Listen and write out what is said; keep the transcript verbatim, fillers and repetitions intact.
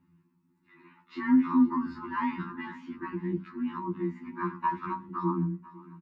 Gianfranco Zola est remercié malgré tout et remplacé par Avram Grant.